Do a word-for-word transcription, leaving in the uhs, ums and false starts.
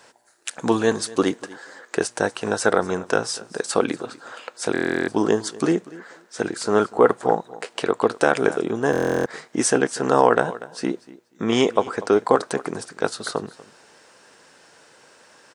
Boolean split, que está aquí en las herramientas de sólidos. Selecciono Boolean split, selecciono el cuerpo que quiero cortar, le doy un enter y selecciono ahora, ¿sí?, mi objeto de corte, que en este caso son